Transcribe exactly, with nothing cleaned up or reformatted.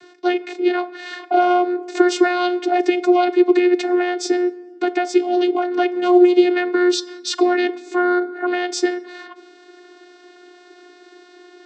Like, you know, um, first round, I think a lot of people gave it to Hermansen, but that's the only one, like, no media members scored it for Hermansen.